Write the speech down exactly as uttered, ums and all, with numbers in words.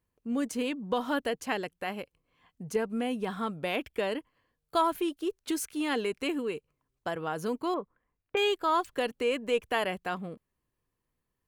مجھے بہت اچھا لگتا ہے جب میں یہاں بیٹھ کر کافی کی چسکیاں لیتے ہوئے پروازوں کو ٹیک آف کرتے دیکھتا رہتا ہوں۔